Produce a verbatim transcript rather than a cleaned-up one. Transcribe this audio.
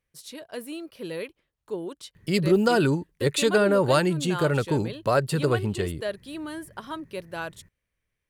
ఈ బృందాలు యక్షగాన వాణిజ్యీకరణకు బాధ్యత వహించాయి.